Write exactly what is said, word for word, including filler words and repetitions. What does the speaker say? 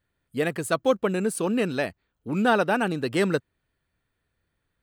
எனக்கு சப்போர்ட் பண்ணுன்னு சொன்னேன்ல, உன்னால தான் நான் இந்த கேம்ல